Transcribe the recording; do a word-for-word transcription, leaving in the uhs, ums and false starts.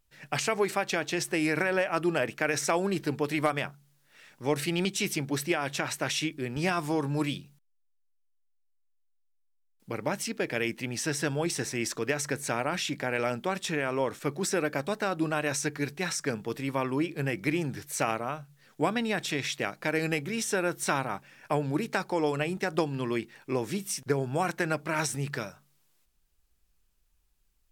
Așa voi face acestei rele adunări care s-au unit împotriva mea. Vor fi nimiciți în pustia aceasta și în ea vor muri. Bărbații pe care îi trimisese Moise să-i scodească țara și care la întoarcerea lor făcuseră ca toată adunarea să cârtească împotriva lui, înnegrind țara, oamenii aceștia care înnegriseră țara au murit acolo înaintea Domnului, loviți de o moarte năpraznică.